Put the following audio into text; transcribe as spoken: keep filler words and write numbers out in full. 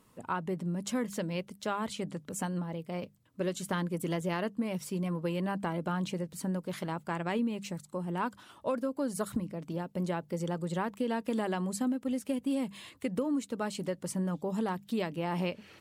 आबिद मच्छड़ समेत चार शिद्दत पसंद मारे गए। बलूचिस्तान के जिला ज़ियारत में एफ सी ने मुबैना तालिबान शिद्दत पसंदों के खिलाफ कार्रवाई में एक शख्स को हलाक और दो को जख्मी कर दिया। पंजाब के जिला गुजरात के इलाके लाला मूसा में पुलिस कहती है कि दो मुश्तबा शिद्दत पसंदों को हलाक किया गया है।